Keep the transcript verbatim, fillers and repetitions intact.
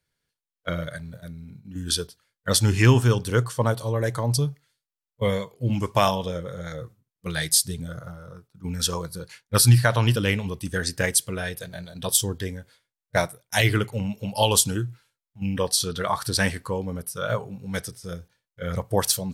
Uh, en, en nu is het, er is nu heel veel druk vanuit allerlei kanten uh, om bepaalde uh, beleidsdingen uh, te doen en zo. Het, uh, dat is niet, gaat dan niet alleen om dat diversiteitsbeleid en, en, en dat soort dingen. Het gaat eigenlijk om, om alles nu. Omdat ze erachter zijn gekomen met, uh, om, met het uh, rapport van